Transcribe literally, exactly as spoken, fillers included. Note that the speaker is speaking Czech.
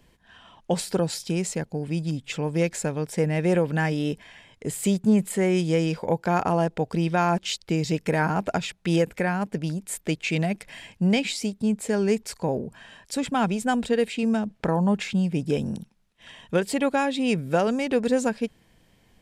Ostrosti, s jakou vidí člověk, se vlci nevyrovnají. Sítnici jejich oka ale pokrývá čtyřikrát až pětkrát víc tyčinek než sítnici lidskou, což má význam především pro noční vidění. Vlci dokáží velmi dobře zachytit